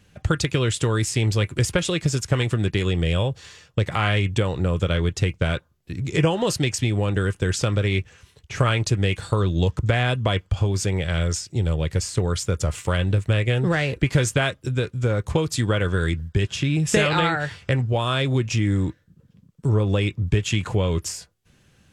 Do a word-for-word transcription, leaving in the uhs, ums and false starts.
particular story seems like, especially because it's coming from the Daily Mail, like I don't know that I would take that. It almost makes me wonder if there's somebody trying to make her look bad by posing as, you know, like a source that's a friend of Meghan. Right. Because that the, the quotes you read are very bitchy sounding. They are. And why would you relate bitchy quotes